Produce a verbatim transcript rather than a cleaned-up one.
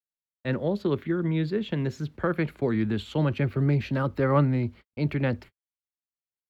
And also, if you're a musician, this is perfect for you. There's so much information out there on the internet